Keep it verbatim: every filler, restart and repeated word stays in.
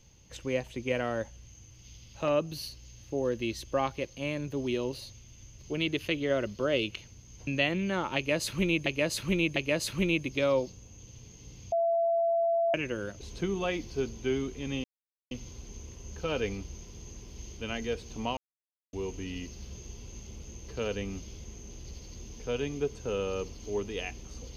Next we have to get our hubs for the sprocket and the wheels. We need to figure out a brake. And then uh, I guess we need I guess we need I guess we need to go editor. It's too late to do any cutting. Then I guess tomorrow we'll be cutting cutting the tub for the axle.